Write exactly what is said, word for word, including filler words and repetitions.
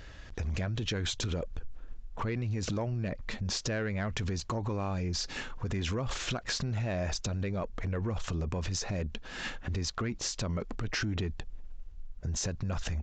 Then Gander Joe stood up, craning his long neck and staring out of his goggle eyes, with his rough flaxen hair standing up in a ruffle above his head, and his great stomach protruded, and said nothing.